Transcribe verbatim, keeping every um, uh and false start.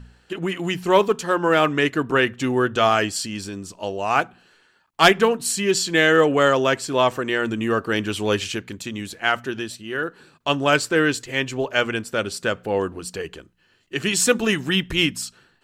We we throw the term around make or break, do or die seasons a lot. I don't see a scenario where Alexis Lafreniere and the New York Rangers relationship continues after this year unless there is tangible evidence that a step forward was taken. If he simply repeats